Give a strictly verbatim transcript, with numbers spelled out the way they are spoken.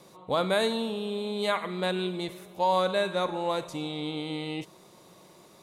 ومن يعمل مثقال ذرة